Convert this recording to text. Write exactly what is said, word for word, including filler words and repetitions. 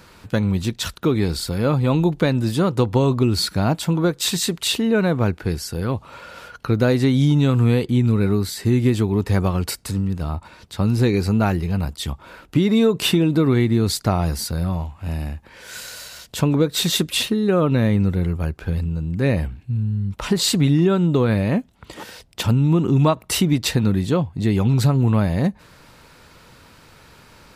백뮤직 첫 곡이었어요. 영국 밴드죠. The Burgles가 천구백칠십칠 년에 발표했어요. 그러다 이제 이 년 후에 이 노래로 세계적으로 대박을 터뜨립니다. 전 세계에서 난리가 났죠. Video Killed the Radio Star였어요. 예. 천구백칠십칠 년에 이 노래를 발표했는데 음, 팔십일 년도에 전문 음악 티비 채널이죠. 이제 영상문화에